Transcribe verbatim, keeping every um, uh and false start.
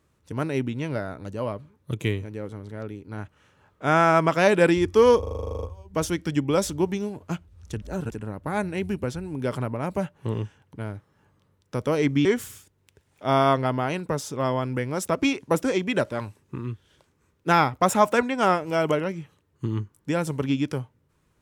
Cuman A B-nya nggak nggak jawab. Oke. Okay. Nggak jawab sama sekali. Nah uh, makanya dari itu pas week tujuh belas gue bingung ah cedera cedera apaan A B pasan nggak kenapa-napa. Hmm. Nah tahu-tahu A B nggak uh, main pas lawan Bengals tapi pas itu A B datang. Hmm. Nah pas halftime dia nggak nggak balik lagi. Hmm. Dia langsung pergi gitu.